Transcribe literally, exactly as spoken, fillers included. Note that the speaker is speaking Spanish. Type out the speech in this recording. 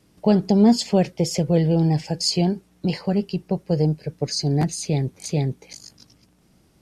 Cuanto más fuerte se vuelve una facción, mejor equipo pueden proporcionar si antes.